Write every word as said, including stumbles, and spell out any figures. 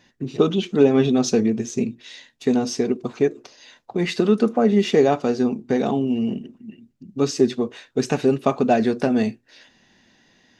Em todos os problemas de nossa vida, assim, financeiro, porque com o estudo tu pode chegar a fazer um, pegar um, você, tipo, você tá fazendo faculdade, eu também.